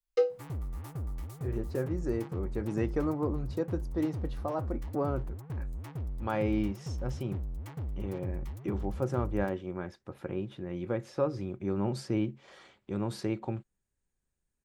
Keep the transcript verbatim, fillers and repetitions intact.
Eu já te avisei, pô. Eu te avisei que eu não, vou, não tinha tanta experiência pra te falar por enquanto. Mas, assim, é, eu vou fazer uma viagem mais pra frente, né? E vai ser sozinho. Eu não sei, eu não sei como